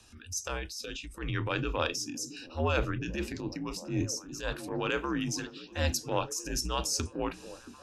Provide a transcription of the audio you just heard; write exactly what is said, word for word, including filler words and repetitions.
and started searching for nearby devices. However, the difficulty with this is that for whatever reason, Xbox does not support